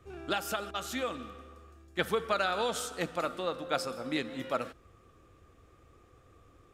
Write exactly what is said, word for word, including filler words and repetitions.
La salvación que fue para vos es para toda tu casa también y para